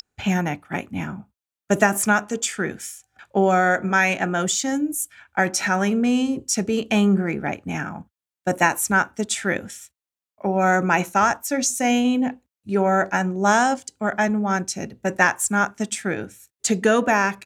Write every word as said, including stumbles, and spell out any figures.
panic right now, but that's not the truth. Or my emotions are telling me to be angry right now, but that's not the truth. Or my thoughts are saying you're unloved or unwanted, but that's not the truth. To go back